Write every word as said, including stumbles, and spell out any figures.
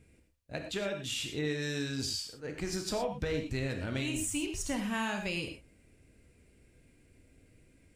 That judge is, because it's all baked in. I mean, he seems to have a